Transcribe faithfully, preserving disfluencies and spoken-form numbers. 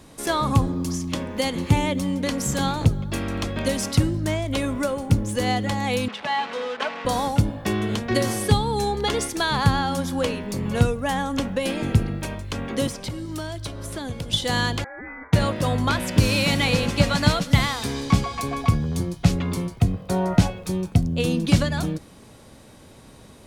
Songs that hadn't been sung. There's too many roads that I ain't traveled up on. There's so many smiles waiting around the bend. There's too much sunshine felt on my skin. I ain't giving up now. Ain't giving up.